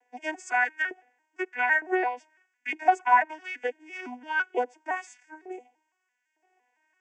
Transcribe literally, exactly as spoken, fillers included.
inside the, the guardrails, because I believe that you want what's best for me.